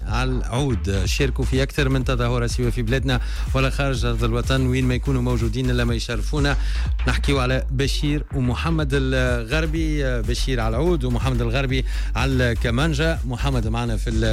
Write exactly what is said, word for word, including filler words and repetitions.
على العود. شاركوا في أكثر من تظاهرة سواء في بلادنا ولا خارج أرض الوطن، وين ما يكونوا موجودين لما يشرفونا. نحكيو على بشير ومحمد الغربي، بشير على العود ومحمد الغربي على الكمانجة. محمد معنا في